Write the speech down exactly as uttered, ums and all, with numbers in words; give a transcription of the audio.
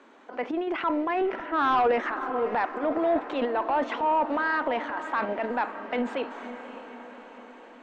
แต่ที่นี่ทำไม่คาวเลยค่ะคือแบบลูกๆกินแล้วก็ชอบมากเลยค่ะสั่งกันแบบเป็นสิบ